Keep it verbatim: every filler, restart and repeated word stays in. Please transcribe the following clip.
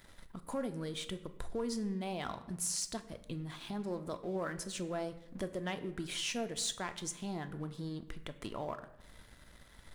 Accordingly, she took a poisoned nail and stuck it in the handle of the oar in such a way that the knight would be sure to scratch his hand when he picked up the oar.